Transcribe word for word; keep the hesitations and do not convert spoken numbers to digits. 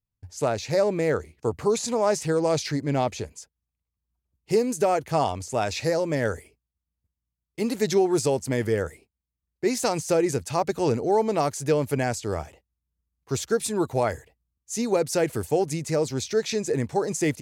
slash Hail Mary for personalized hair loss treatment options. Hims.com slash Hail Mary. Individual results may vary. Based on studies of topical and oral minoxidil and finasteride. Prescription required. See website for full details, restrictions, and important safety